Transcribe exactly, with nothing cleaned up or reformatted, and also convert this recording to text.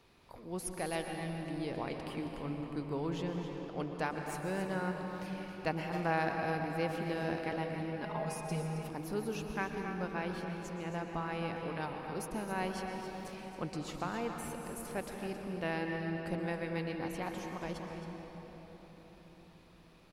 Großgalerien wie White Cube und Gagosian und David Zwirner. Dann haben wir äh, sehr viele Galerien aus dem französischsprachigen Bereich sind mehr dabei oder auch Österreich. Und die Schweiz ist vertreten. Dann können wir, wenn wir in den asiatischen Bereich